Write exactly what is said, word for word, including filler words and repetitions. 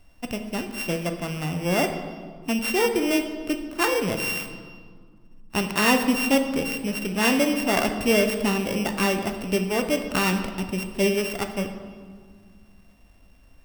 like a jump stood upon my ears, and certainly with kindness. And as he said this, Mister Brandon saw a tear stand in the eyes of the devoted aunt at his praises of her